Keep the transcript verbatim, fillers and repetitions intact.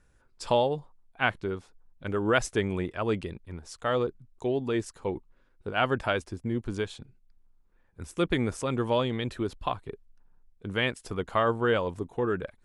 Tall, active, and arrestingly elegant in a scarlet, gold-laced coat that advertised his new position, and slipping the slender volume into his pocket, advanced to the carved rail of the quarter-deck.